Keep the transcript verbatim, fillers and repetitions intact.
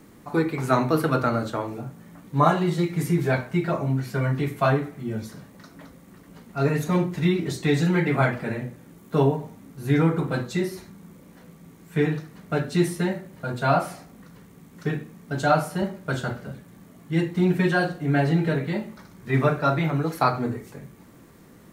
आपको एक एग्जांपल से बताना चाहूँगा। मान लीजिए किसी व्यक्ति का उम्र पचहत्तर इयर्स है। अगर इसको हम थ्री स्टेजेस में डिवाइड करें तो ज़ीरो टू पच्चीस, फिर पच्चीस से पचास, फिर पचास से पचहत्तर, ये तीन फेज आज इमेजिन करके रिवर का भी हम लोग साथ में देखते हैं।